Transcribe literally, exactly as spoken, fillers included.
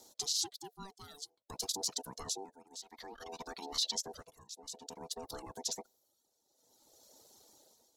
to sixty-four thousand. By texting sixty-four thousand, you're going to receive recurring automated marketing messages from Pocket Homes. Message generates more plan more purchase.